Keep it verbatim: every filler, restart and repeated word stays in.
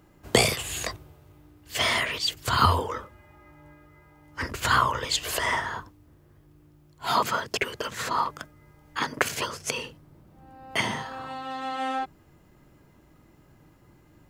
Beth, fair is foul, and foul is fair, hover through the fog and filthy air.